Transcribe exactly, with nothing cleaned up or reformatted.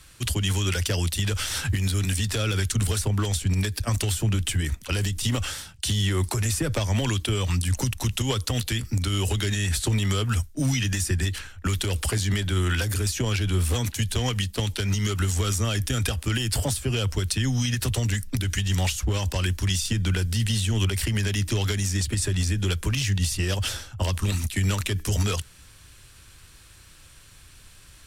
Au niveau de la carotide, une zone vitale avec toute vraisemblance une nette intention de tuer. La victime, qui connaissait apparemment l'auteur du coup de couteau, a tenté de regagner son immeuble où il est décédé. L'auteur présumé de l'agression, âgé de vingt-huit ans, habitant un immeuble voisin, a été interpellé et transféré à Poitiers où il est entendu depuis dimanche soir par les policiers de la division de la criminalité organisée spécialisée de la police judiciaire. Rappelons qu'une enquête pour meurtre